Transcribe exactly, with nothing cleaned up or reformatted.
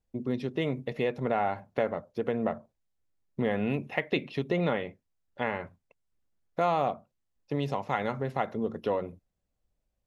ปืนชูตติ้ง เอฟ พี เอส ธรรมดาแต่แบบจะเป็นแบบเหมือนแท็กติกชูตติ้งหน่อยอ่าก็จะมีสองฝ่ายเนาะเป็นฝ่ายตำรวจกับโจร